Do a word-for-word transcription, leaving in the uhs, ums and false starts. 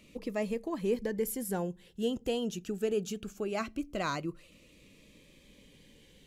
o que vai recorrer da decisão e entende que o veredito foi arbitrário.